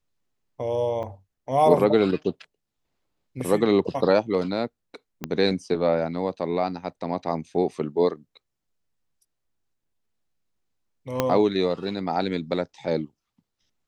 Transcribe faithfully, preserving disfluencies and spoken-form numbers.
اه اعرف. والراجل اللي كنت ان في. الراجل اللي كنت رايح له هناك برنس بقى، يعني هو طلعنا حتى مطعم فوق في البرج. اه حاول يوريني معالم البلد حلو.